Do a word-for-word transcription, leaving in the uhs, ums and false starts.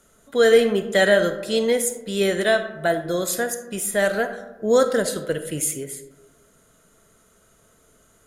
Puede imitar adoquines, piedra, baldosas, pizarra u otras superficies.